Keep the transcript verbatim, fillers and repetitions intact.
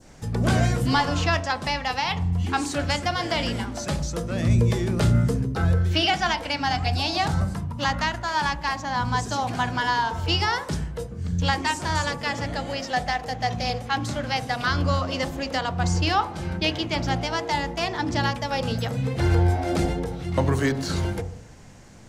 Maduixots al pebre verd amb sorbet de mandarina. Figues a la crema de canyella. La tarta de la casa de mató amb marmelada de figa. La tarta de la casa que avui és la tarta tatent amb sorbet de mango i de fruita de la passió. I aquí tens la teva tatent amb gelat de vainilla. Bon profit.